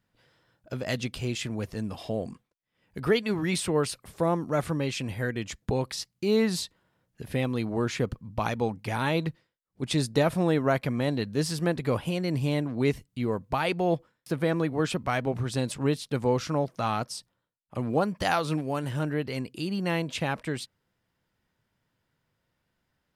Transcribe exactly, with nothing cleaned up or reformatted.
of education within the home. A great new resource from Reformation Heritage Books is the Family Worship Bible Guide, which is definitely recommended. This is meant to go hand in hand with your Bible. The Family Worship Bible presents rich devotional thoughts on one thousand one hundred eighty-nine chapters.